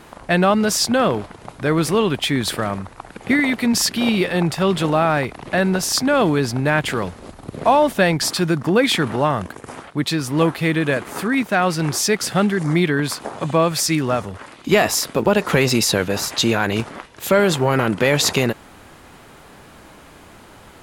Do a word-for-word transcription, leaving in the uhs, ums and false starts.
And on the snow, there was little to choose from. Here you can ski until July, and the snow is natural. All thanks to the Glacier Blanc, which is located at three thousand six hundred meters above sea level. Yes, but what a crazy service, Gianni. Furs worn on bare skin